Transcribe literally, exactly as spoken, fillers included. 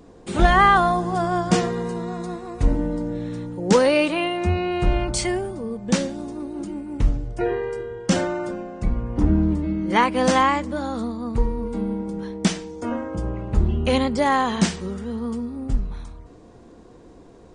Flower waiting to bloom like a light bulb in a dark room.